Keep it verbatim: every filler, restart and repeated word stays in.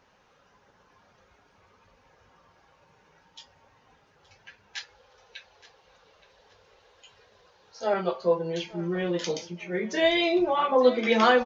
Sorry, I'm not talking, I'm just really concentrating. Why am I looking behind?